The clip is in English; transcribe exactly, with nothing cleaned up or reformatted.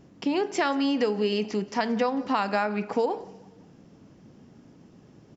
can you tell me the way to Tanjong Pagar Ricoh